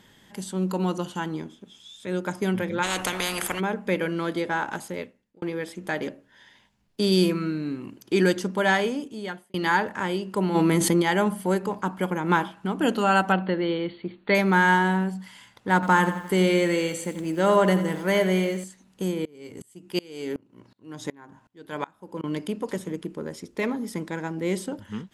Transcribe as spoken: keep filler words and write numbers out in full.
que son como dos años. Es educación reglada también y formal, pero no llega a ser universitario. Y, mm, y lo he hecho por ahí y al final ahí como me enseñaron fue co- a programar, ¿no? Pero toda la parte de sistemas, la parte de servidores, de redes, eh, sí que no sé nada. Yo trabajo con un equipo que es el equipo de sistemas y se encargan de eso. Ujú.